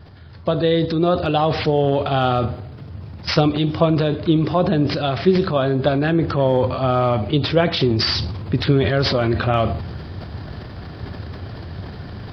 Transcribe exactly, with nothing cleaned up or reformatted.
but they do not allow for uh, some important, important uh, physical and dynamical uh, interactions between aerosol and cloud.